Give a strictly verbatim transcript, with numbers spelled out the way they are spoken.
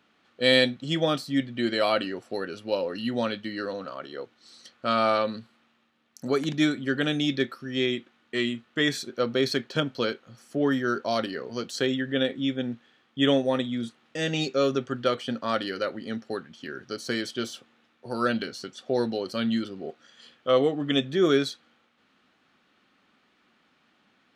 and he wants you to do the audio for it as well, or you want to do your own audio. Um, what you do, you're going to need to create a base a basic template for your audio. Let's say you're going to even you don't want to use any of the production audio that we imported here. Let's say it's just horrendous, it's horrible, it's unusable. Uh, what we're going to do is